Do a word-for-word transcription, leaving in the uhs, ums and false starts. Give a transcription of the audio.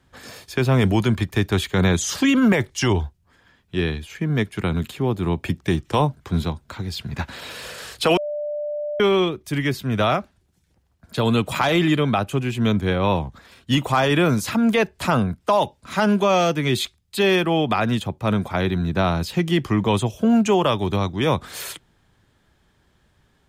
세상의 모든 빅데이터 시간에 수입 맥주, 예, 수입 맥주라는 키워드로 빅데이터 분석하겠습니다. 자, 오늘 드리겠습니다. 자, 오늘 과일 이름 맞춰주시면 돼요. 이 과일은 삼계탕, 떡, 한과 등의 식재로 많이 접하는 과일입니다. 색이 붉어서 홍조라고도 하고요.